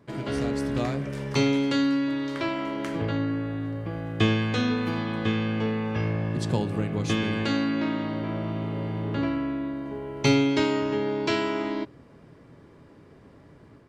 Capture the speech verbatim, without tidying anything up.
He decides to die. It's called Rainwash Me.